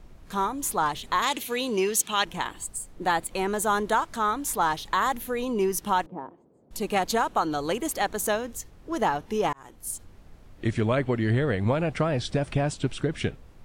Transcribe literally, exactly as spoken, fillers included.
com slash ad free news podcasts. That's amazon.com slash ad free news podcasts to catch up on the latest episodes without the ads. If you like what you're hearing, why not try a StephCast subscription?